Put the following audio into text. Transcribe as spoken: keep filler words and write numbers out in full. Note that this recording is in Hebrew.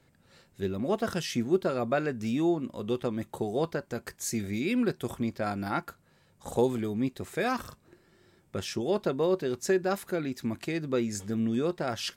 ולמרות החשיבות הרבה לדיון אודות המקורות התקציביים לתוכנית הענק, חוב לאומי תופח, בשורות הבאות ארצה דווקא להתמקד בהזדמנויות ההשקעה